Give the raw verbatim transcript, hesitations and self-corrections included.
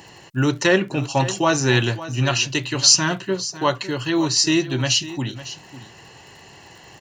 L'hôtel comprend trois ailes, d'une architecture simple, quoique rehaussée de mâchicoulis.